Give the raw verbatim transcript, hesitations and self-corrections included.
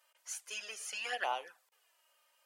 stiliserar